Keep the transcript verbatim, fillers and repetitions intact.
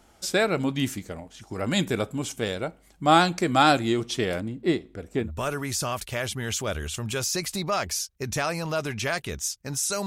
serra modificano sicuramente l'atmosfera, ma anche mari e oceani e, perché no? Buttery soft cashmere sweaters from just sixty bucks, Italian leather jackets, and so